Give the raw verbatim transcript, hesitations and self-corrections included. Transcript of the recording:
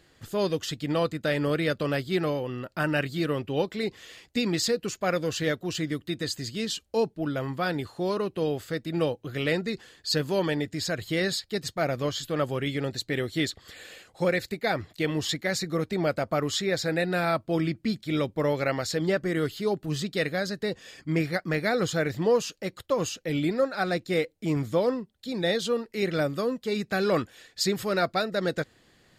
Ορθόδοξη κοινότητα ενορία των Αγίων Αναργύρων του Όκλη τίμησε τους παραδοσιακούς ιδιοκτήτες της γης, όπου λαμβάνει χώρο το φετινό γλέντι, σεβόμενοι τις αρχές και τις παραδόσεις των Αβορίγινων της περιοχής. Χορευτικά και μουσικά συγκροτήματα παρουσίασαν ένα πολυπίκυλο πρόγραμμα σε μια περιοχή όπου ζει και εργάζεται μεγα, μεγάλος αριθμός εκτός Ελλήνων, αλλά και Ινδών, Κινέζων, Ιρλανδών και Ιταλών. Σύμφωνα πάντα με τα